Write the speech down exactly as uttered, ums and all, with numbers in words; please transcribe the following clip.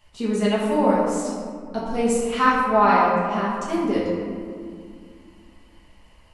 She was in a forest, a place half wild, half tended.